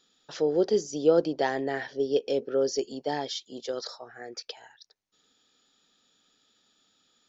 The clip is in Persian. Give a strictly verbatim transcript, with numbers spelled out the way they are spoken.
تفاوت زیادی در نحوه ابراز ایده‌اش ایجاد خواهند کرد.